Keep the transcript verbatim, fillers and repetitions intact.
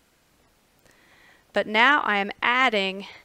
But now I am adding